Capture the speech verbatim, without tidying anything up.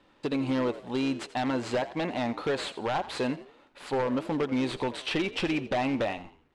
Sitting here with leads Emma Zeckman and Chris Rapson for Mifflinburg Musical's Chitty Chitty Bang Bang.